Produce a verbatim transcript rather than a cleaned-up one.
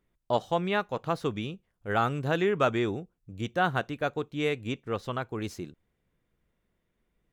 অসমীয়া কথাছবি ৰাংঢালীৰ বাবেও গীতা হাতীকাকতিয়ে গীত ৰচনা কৰিছিল।